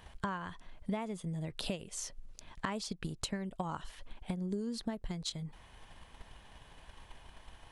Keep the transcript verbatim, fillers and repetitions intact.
Ah, that is another case. I should be turned off and lose my pension.